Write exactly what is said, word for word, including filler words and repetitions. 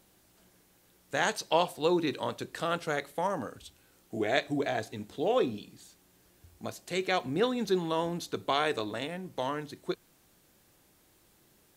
That's offloaded onto contract farmers who, who as employees, must take out millions in loans to buy the land, barns, equipment.